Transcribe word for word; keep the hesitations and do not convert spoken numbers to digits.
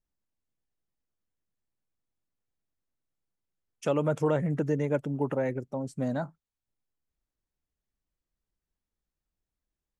चलो मैं थोड़ा हिंट देने का तुमको ट्राई करता हूँ इसमें, है ना।